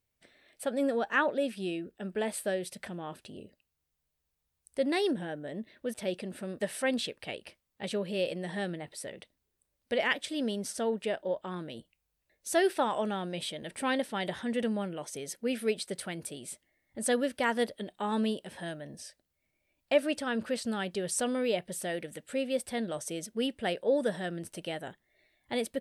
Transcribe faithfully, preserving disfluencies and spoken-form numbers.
something that will outlive you and bless those to come after you. The name Hermann was taken from the friendship cake, as you'll hear in the Hermann episode, but it actually means soldier or army. So far on our mission of trying to find one hundred and one losses, we've reached the twenties, and so we've gathered an army of Hermanns. Every time Chris and I do a summary episode of the previous ten losses, we play all the Hermanns together, and it's